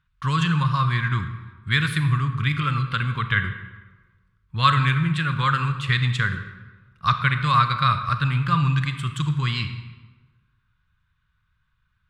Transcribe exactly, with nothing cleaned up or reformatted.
Trojan మహావీరుడు వీరసింహుడు గ్రీకులను తరిమికొట్టాడు. వారు నిర్మించిన గోడను ఛేదించాడు. అక్కడితో ఆగక అతను ఇంకా ముందుకి చొచ్చుకుపోయి